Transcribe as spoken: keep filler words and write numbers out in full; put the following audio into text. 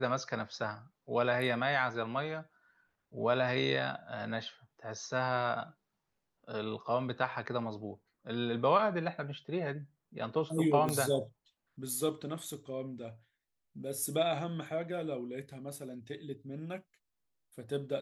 كده ماسكة نفسها، ولا هي مايعة زي المية ولا هي آه، ناشفة، تحسها القوام بتاعها كده مظبوط. البواعد اللي احنا بنشتريها دي يعني تقصد ايوه القوام ده. بالظبط، بالظبط نفس القوام ده. بس بقى اهم حاجة لو لقيتها مثلا تقلت منك فتبدأ